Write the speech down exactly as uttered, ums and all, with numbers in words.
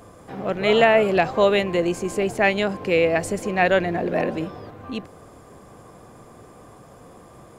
Ornella es la joven de dieciséis años que asesinaron en Alberdi. Y